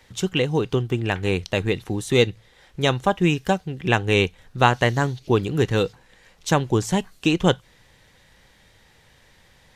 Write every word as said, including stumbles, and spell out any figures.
trước lễ hội tôn vinh làng nghề tại huyện Phú Xuyên, nhằm phát huy các làng nghề và tài năng của những người thợ. Trong cuốn sách Kỹ thuật